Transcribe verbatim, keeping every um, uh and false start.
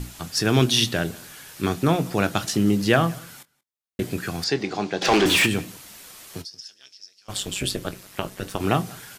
C'est vraiment digital. Maintenant, pour la partie média, on est concurrencé des grandes plateformes de diffusion. Donc, c'est très bien que les acquéreurs sont sur ces plateformes-là.